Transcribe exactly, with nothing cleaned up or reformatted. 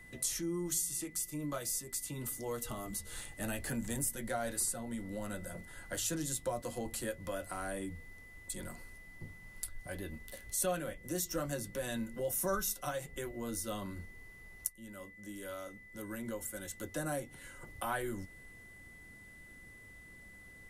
Two sixteen by sixteen floor toms, and I convinced the guy to sell me one of them. I should have just bought the whole kit, but I, you know, I didn't. So anyway, this drum has been, well, first I it was um, you know, the uh, the Ringo finish, but then I I